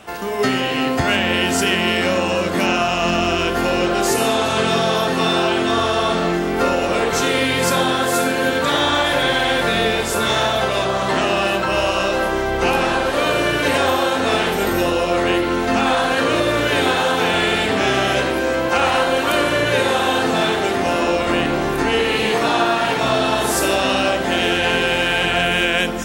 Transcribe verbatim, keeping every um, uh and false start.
We praise thee, O God, for the Son of thy love, for Jesus who died and is now gone above. Hallelujah, life and glory. Hallelujah, amen. Hallelujah, life and glory. Revive us again.